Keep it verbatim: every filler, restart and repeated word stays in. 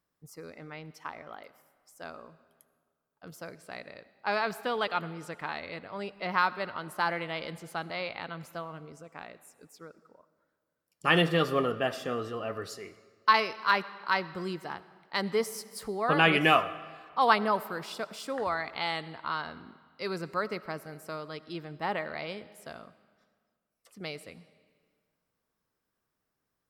into in my entire life. So I'm so excited. I, I'm still like on a music high. It only it happened on Saturday night into Sunday, and I'm still on a music high. It's it's really cool. Nine Inch Nails is one of the best shows you'll ever see. I I, I believe that. And this tour. Well, now was, you know. Oh, I know for sh- sure. And um, it was a birthday present, so like even better, right? So it's amazing.